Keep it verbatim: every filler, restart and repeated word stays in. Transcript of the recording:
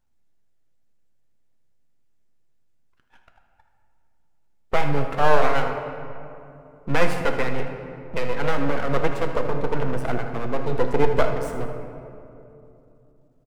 فاهمك. اه انا ماشي. طب يعني يعني انا ما ما بقتش انت كنت كل ما اسالك، انا برضه انت قلت لي ابدا بس ما